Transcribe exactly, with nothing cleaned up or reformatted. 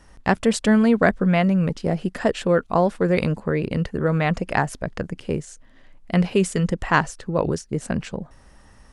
After sternly reprimanding Mitya, he cut short all further inquiry into the romantic aspect of the case, and hastened to pass to what was essential.